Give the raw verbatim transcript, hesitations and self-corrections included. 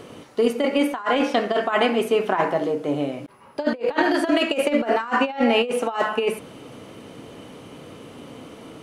तो इस तरह के सारे शंकरपारे में इसे फ्राई कर लेते हैं। तो देखा ना दोस्तों हमने कैसे बना दिया नए स्वाद के